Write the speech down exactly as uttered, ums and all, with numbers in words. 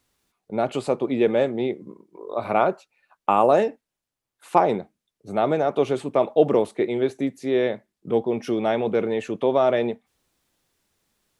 na čo sa tu ideme my hrať, ale fajn. Znamená to, že sú tam obrovské investície, dokončujú najmodernejšiu továreň,